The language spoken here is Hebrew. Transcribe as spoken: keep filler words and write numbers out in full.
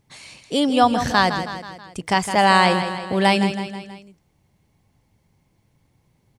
אם יום אחד תיכעס עליי, אולי